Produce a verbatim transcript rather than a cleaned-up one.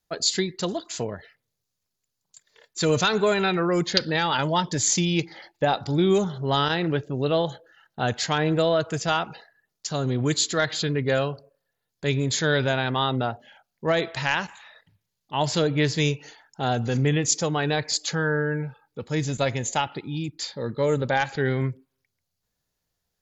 what street to look for. So if I'm going on a road trip now, I want to see that blue line with the little uh, triangle at the top telling me which direction to go, making sure that I'm on the right path. Also, it gives me uh, the minutes till my next turn, the places I can stop to eat or go to the bathroom.